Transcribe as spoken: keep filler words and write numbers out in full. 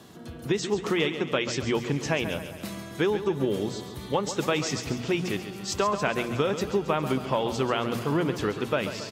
This will create the base of your container. Build the walls. Once the base is completed, start adding vertical bamboo poles around the perimeter of the base.